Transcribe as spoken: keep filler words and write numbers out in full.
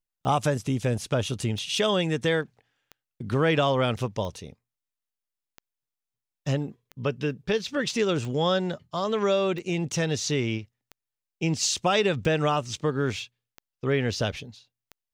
Offense, defense, special teams, showing that they're a great all-around football team. And but the Pittsburgh Steelers won on the road in Tennessee in spite of Ben Roethlisberger's three interceptions.